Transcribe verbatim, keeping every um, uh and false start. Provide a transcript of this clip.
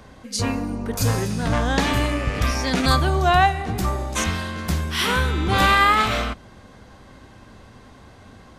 Jupiter and Mars, in other words, how